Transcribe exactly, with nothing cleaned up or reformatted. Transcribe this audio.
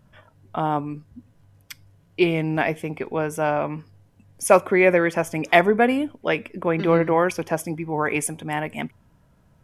Um, in, I think it was um, South Korea, they were testing everybody, like going door to door, so testing people who are asymptomatic and